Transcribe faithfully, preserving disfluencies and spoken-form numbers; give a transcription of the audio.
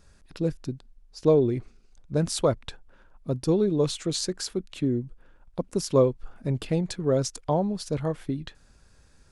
It lifted, slowly, then swept, a dully lustrous six-foot cube, up the slope and came to rest almost at her feet.